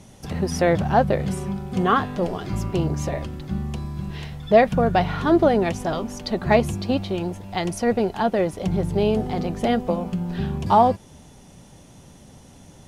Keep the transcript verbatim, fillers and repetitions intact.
who serve others, not the ones being served. Therefore, by humbling ourselves to Christ's teachings and serving others in His name and example, all